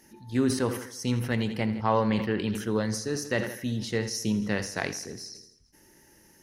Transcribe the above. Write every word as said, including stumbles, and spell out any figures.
use of symphonic and power metal influences that feature synthesizers.